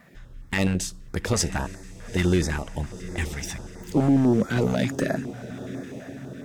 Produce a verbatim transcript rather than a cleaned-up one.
And because of that, they lose out on everything. Ooh, I like that.